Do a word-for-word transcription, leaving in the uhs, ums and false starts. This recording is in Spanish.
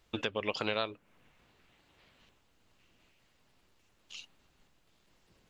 por lo general.